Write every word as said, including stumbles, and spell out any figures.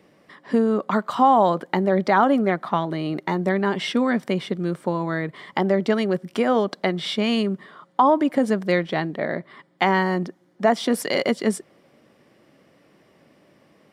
who are called and they're doubting their calling and they're not sure if they should move forward and they're dealing with guilt and shame all because of their gender. And that's just, it's just,